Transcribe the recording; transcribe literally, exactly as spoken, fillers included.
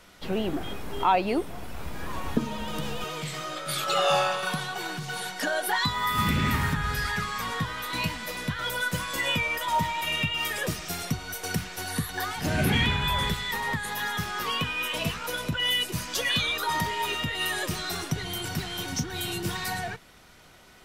dreamer. Are you?